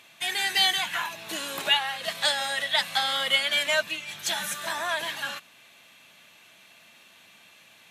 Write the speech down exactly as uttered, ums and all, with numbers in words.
just fine.